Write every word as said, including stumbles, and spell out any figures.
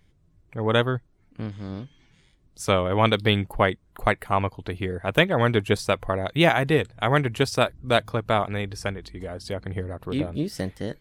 or whatever. Mm-hmm. So it wound up being quite quite comical to hear. I think I rendered just that part out. Yeah, I did. I rendered just that, that clip out, and I need to send it to you guys so y'all can hear it after we're you, done. You sent it.